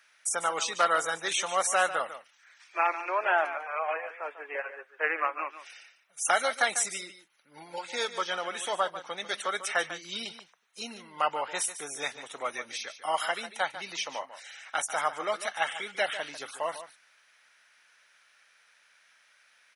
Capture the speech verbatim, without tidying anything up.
نباشید برازنده شما سردار. ممنونم آقای ساجدی عزیز، خیلی ممنون. سردار تنگسیری، موقع با جناب عالی صحبت میکنیم به طور طبیعی این مباحث به ذهن متبادر میشه. آخرین تحلیل شما از تحولات اخیر در خلیج فارس